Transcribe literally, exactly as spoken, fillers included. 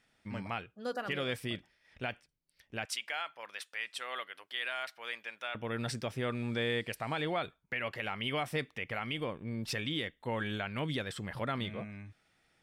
muy mal. No tan Quiero amigo. decir, la, la chica, por despecho, lo que tú quieras, puede intentar poner una situación de que está mal igual, pero que el amigo acepte, que el amigo se líe con la novia de su mejor amigo... Mm.